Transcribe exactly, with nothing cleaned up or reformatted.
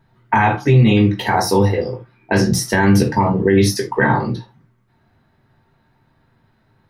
aptly named Castle Hill, as it stands upon raised ground.